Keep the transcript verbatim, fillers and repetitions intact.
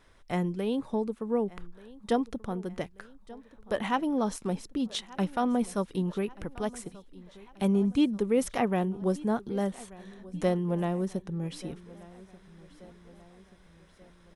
and laying hold of a rope, jumped upon the deck. But having lost my speech, I found myself in great perplexity, and indeed the risk I ran was not less than when I was at the mercy of